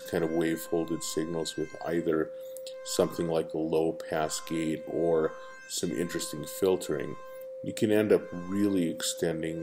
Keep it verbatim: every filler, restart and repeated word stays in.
kind of wave-folded signals with either something like a low-pass gate or some interesting filtering, you can end up really extending